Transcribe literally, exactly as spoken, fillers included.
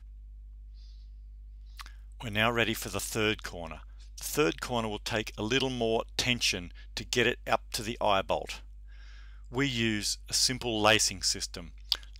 We're now ready for the third corner. The third corner will take a little more tension to get it up to the eye bolt. We use a simple lacing system.